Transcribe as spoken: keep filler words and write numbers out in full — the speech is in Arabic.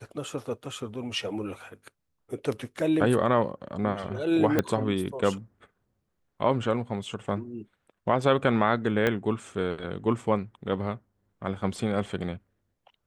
اتناشر تلتاشر دول مش هيعملوا لك حاجه. انت بتتكلم في ايوه، انا مش انا اقل من واحد صاحبي خمستاشر. جاب. اه، مش اقل من خمستاشر فعلا. مم. واحد صاحبي كان معاه اللي هي الجولف، جولف واحد جابها على خمسين الف جنيه.